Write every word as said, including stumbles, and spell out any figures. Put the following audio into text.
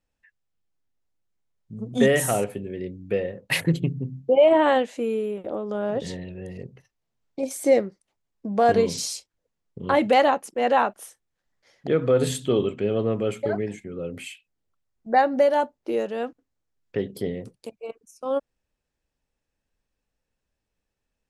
B X. harfini vereyim. B. B harfi olur. Evet. İsim. Hmm. Barış. Hmm. Ay Berat, Berat. Ya Barış da olur. Benim adama Barış koymayı düşünüyorlarmış. Ben Berat diyorum. Peki. Ee, sonra